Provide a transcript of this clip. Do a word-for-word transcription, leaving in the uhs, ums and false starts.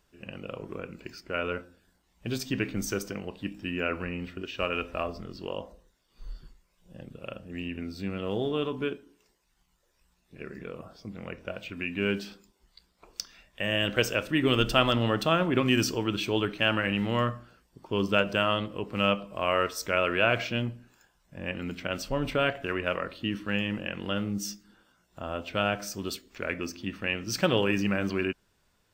And uh, we'll go ahead and pick Skylar. And just to keep it consistent, we'll keep the uh, range for the shot at one thousand as well. And uh, maybe even zoom in a little bit. There we go. Something like that should be good. And press F three, go to the timeline one more time. We don't need this over-the-shoulder camera anymore. We'll close that down, open up our Skylar reaction. And in the transform track, there we have our keyframe and lens uh, tracks. We'll just drag those keyframes. This is kind of a lazy man's way to